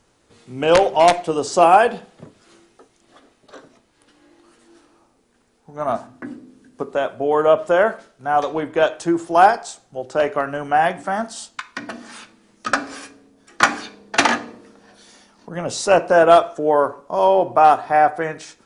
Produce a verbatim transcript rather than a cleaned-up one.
mill off to the side. We're going to put that board up there. Now that we've got two flats, we'll take our new mag fence. We're going to set that up for, oh, about half inch